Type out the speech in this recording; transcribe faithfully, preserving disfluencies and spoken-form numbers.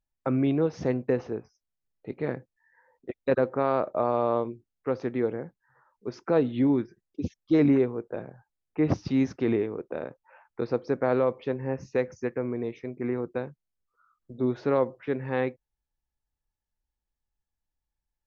अमीनोसेंटेसिस, ठीक है, एक तरह का प्रोसीड्योर है। उसका यूज किसके लिए होता है, किस चीज के लिए होता है? तो सबसे पहला ऑप्शन है सेक्स डिटर्मिनेशन के लिए होता है। दूसरा ऑप्शन है